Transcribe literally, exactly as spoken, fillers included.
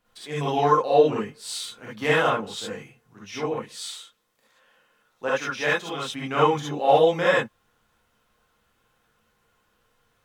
in the Lord always. Again I will say, rejoice. Let your gentleness be known to all men.